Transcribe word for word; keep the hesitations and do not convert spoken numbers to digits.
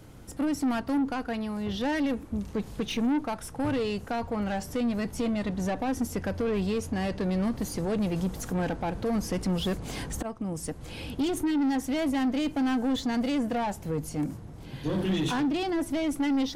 Спросим о том, как они уезжали, почему, как скоро и как он расценивает те меры безопасности, которые есть на эту минуту сегодня в египетском аэропорту. Он с этим уже столкнулся. И с нами на связи Андрей Панагушин. Андрей, здравствуйте. Добрый вечер. Андрей, на связи с нами